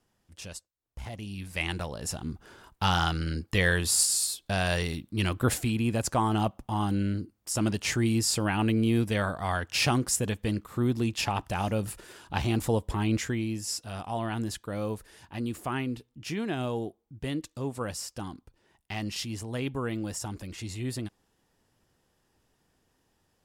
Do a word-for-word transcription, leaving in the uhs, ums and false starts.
just petty vandalism. Um, there's, uh, you know, graffiti that's gone up on some of the trees surrounding you. There are chunks that have been crudely chopped out of a handful of pine trees uh, all around this grove. And you find Juno bent over a stump, and she's laboring with something. She's using